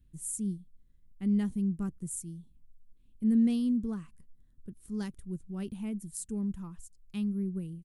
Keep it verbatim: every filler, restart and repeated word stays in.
The sea, and nothing but the sea. In the main black, but flecked with white heads of storm-tossed, angry waves.